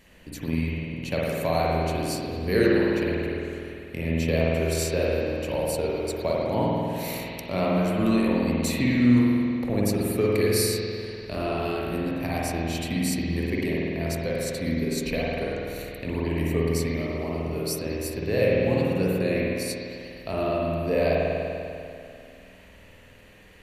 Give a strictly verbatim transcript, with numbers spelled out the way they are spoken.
between chapter five, which is a very long chapter, and chapter seven, which also is quite long. Um, there's really only two points of focus uh, in the passage, two significant aspects to this chapter, and we're going to be focusing on one of those things today. One of the things um, that